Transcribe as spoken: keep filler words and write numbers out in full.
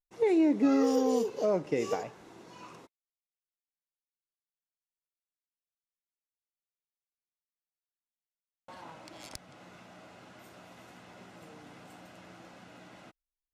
There you go. Okay, bye.